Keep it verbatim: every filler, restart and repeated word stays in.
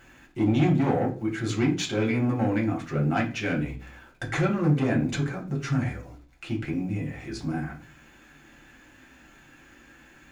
In New York, which was reached early in the morning after a night journey, the colonel again took up the trail, keeping near his man.